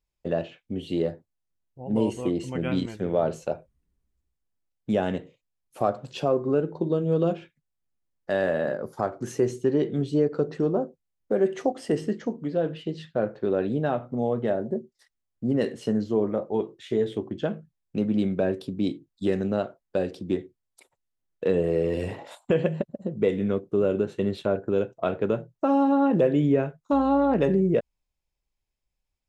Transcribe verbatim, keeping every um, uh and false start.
Neler müziğe. Vallahi o da Neyse aklıma ismi bir gelmedi ismi ya. varsa. Yani farklı çalgıları kullanıyorlar. Ee, farklı sesleri müziğe katıyorlar. Böyle çok sesli çok güzel bir şey çıkartıyorlar. Yine aklıma o geldi. Yine seni zorla o şeye sokacağım. Ne bileyim belki bir yanına belki bir ee, belli noktalarda senin şarkıları arkada ha laliya ha laliya